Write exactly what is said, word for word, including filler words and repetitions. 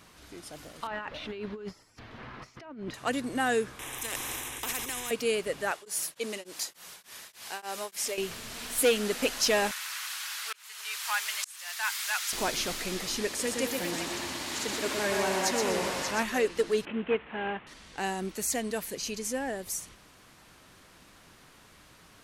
I actually was stunned. I didn't know that, I had no idea that that was imminent. Um, obviously, seeing the picture with the new Prime Minister, that, that was quite shocking because she looked so different. She didn't look very well at all. So I hope that we can give her um, the send-off that she deserves.